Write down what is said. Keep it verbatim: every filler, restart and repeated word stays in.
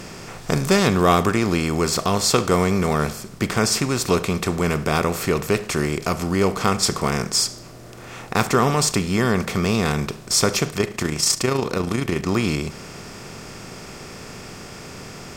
And then Robert E. Lee was also going north because he was looking to win a battlefield victory of real consequence. After almost a year in command, such a victory still eluded Lee.